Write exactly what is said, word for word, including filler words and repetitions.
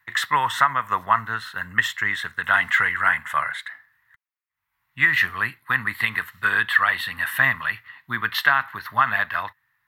explore some of the wonders and mysteries of the Daintree rainforest. Usually, when we think of birds raising a family, we would start with one adult